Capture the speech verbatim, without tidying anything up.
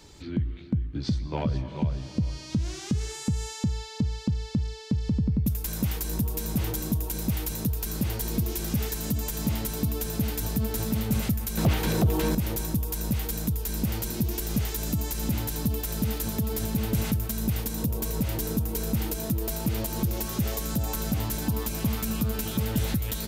Is live.